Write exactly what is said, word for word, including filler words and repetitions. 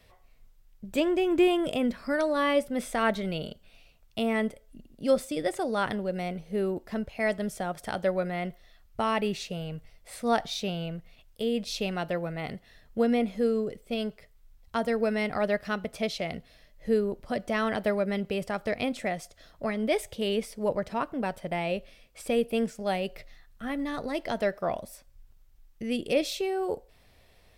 Ding, ding, ding, internalized misogyny. And you'll see this a lot in women who compare themselves to other women, body shame, slut shame, age shame other women, women who think other women are their competition, who put down other women based off their interest, or in this case, what we're talking about today, say things like, I'm not like other girls. The issue